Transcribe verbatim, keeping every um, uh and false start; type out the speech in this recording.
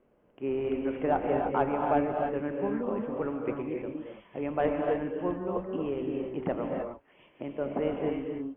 que nos queda, había un barecito en el pueblo, es un pueblo muy pequeñito, había un barecito en el pueblo y, el, y cerró. Entonces, el,